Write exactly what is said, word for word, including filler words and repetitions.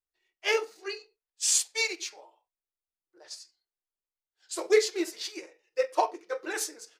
Every spiritual blessing. So which means here, the topic, the blessings